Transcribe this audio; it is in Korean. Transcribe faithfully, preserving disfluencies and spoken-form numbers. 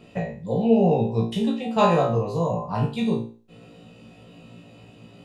네. 너무 그 핑크핑크하게 만들어서 앉기도